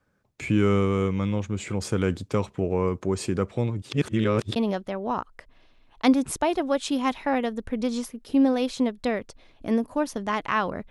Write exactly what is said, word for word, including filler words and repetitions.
Puis euh, maintenant, je me suis lancé à la guitare pour, euh, pour essayer d'apprendre. Beginning of their walk. And in spite of what she had heard of the prodigious accumulation of dirt in the course of that hour,